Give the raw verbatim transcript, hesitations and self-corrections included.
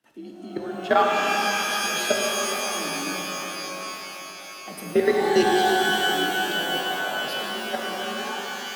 Your job is at the very least